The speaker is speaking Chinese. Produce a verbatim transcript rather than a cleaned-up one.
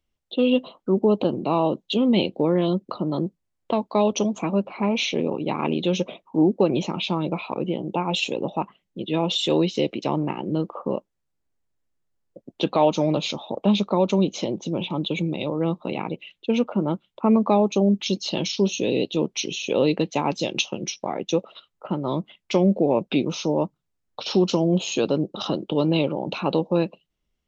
就是如果等到，就是美国人可能到高中才会开始有压力，就是如果你想上一个好一点的大学的话，你就要修一些比较难的课，就高中的时候。但是高中以前基本上就是没有任何压力，就是可能他们高中之前数学也就只学了一个加减乘除而已，就可能中国比如说初中学的很多内容，他都会。